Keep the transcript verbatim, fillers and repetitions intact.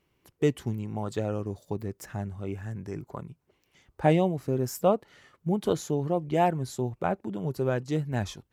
بتونی ماجرا رو خودت تنهایی هندل کنی. پیامو فرستاد، مونتا سهراب گرم صحبت بود و متوجه نشد.